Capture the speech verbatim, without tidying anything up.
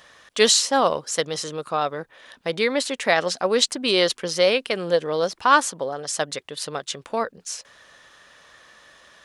"Just so," said Missus Micawber. "My dear Mister Traddles, I wish to be as prosaic and literal as possible on a subject of so much importance."